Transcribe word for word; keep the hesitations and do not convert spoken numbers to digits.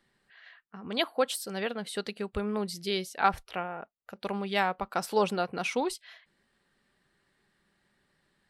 А мне хочется, наверное, все-таки упомянуть здесь автора, к которому я пока сложно отношусь.